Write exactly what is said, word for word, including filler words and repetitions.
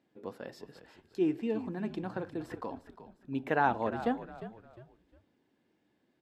υποθέσεις. Και οι δύο έχουν ένα κοινό χαρακτηριστικό. Μικρά αγόρια